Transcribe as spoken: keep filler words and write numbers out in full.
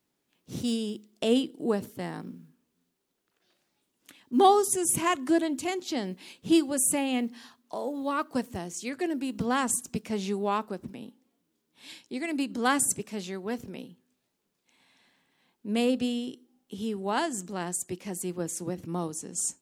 He ate with them. Moses had good intention. He was saying, oh, walk with us. You're going to be blessed because you walk with me. You're going to be blessed because you're with me. Maybe he was blessed because he was with Moses.